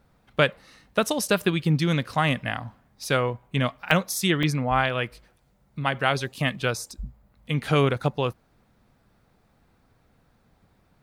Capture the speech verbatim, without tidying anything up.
But that's all stuff that we can do in the client now. So, you know, I don't see a reason why like my browser can't just encode a couple of